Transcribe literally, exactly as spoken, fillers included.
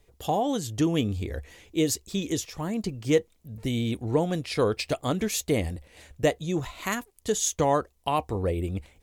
Paul is doing here is he is trying to get the Roman church to understand that you have to start operating